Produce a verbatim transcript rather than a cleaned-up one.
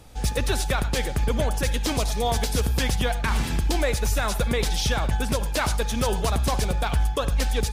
It just got bigger, it won't take you too much longer to figure out who made the sounds that made you shout. There's no doubt that you know what I'm talking about, but if you